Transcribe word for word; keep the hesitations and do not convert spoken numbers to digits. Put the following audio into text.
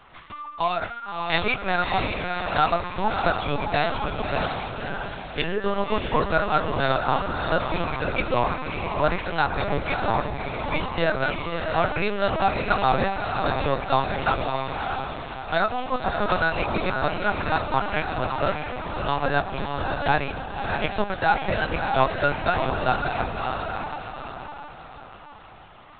और एमिट नामक धूप प्रतियोगिता है। इन दोनों को छोड़कर मालूम है दस किलोमीटर की दौड़, वरिष्ठ नागरिकों की दौड़, विजय रन और ड्रीम रन का भी समावेश प्रतियोगिताओं में शामिल है। आयोजन को सफल बनाने के लिए पंद्रह हजार कॉन्ट्रैक्ट वर्कर्स, नौ हजार पुलिस कर्मचारी, एक सौ पचास से अधिक डॉक्टर्स का योगदान है।